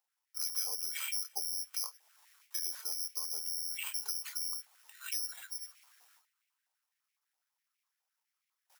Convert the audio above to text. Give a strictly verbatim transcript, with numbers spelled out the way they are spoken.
La gare de Shin-Omota est desservie par la ligne Shinkansen Kyushu.